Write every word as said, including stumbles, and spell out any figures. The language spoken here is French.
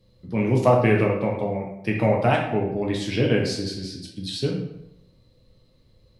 Au niveau de faire tes, ton- ton- ton- tes contacts pour, pour les sujets, là, c'est c'est- c'est plus difficile.